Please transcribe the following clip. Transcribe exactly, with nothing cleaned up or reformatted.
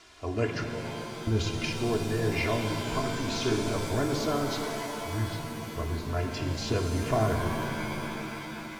Electrical, this extraordinaire genre currently serving up Renaissance music from his nineteen seventy-five release.